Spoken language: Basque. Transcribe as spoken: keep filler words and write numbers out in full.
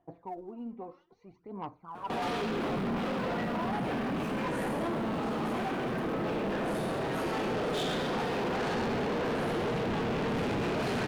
asko Windows sistema zaharra.